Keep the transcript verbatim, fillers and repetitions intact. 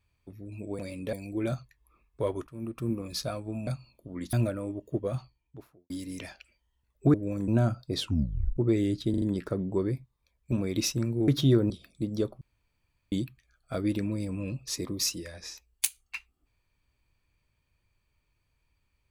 mwenda engula bwa butundutundu nsanvu ku buli kyanga n'obukuba bufuuyirira. Webwonna essuuba ey'ekyennyinyi Kaggobe mu erisinga wiki yonna lijja ku abiri mu emu Celsius.